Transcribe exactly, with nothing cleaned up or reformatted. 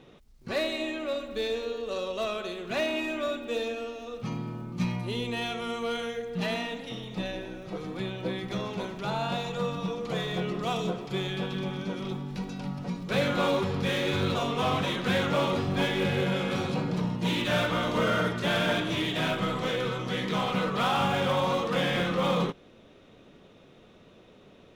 Railroad Bill, oh Lordy, Railroad Bill. He never worked and he never will. We're gonna ride, oh Railroad Bill. Railroad Bill, oh Lordy, Railroad Bill. He never worked and he never will. We're gonna ride, oh Railroad Bill.